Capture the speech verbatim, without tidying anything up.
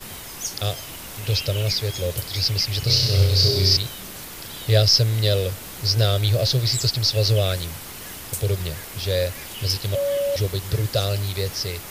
a dostanu na světlo, protože si myslím, že to hodně souvisí. Já jsem měl známýho a souvisí to s tím svazováním a podobně, že mezi těma můžou být brutální věci,